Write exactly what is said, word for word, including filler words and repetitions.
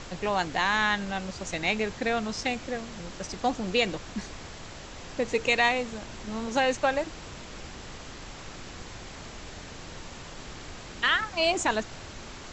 Jean-Claude Van Damme, Arnold Schwarzenegger, creo, no sé, creo. Me estoy confundiendo. Pensé que era esa. ¿No, no sabes cuál es? Ah, esa, la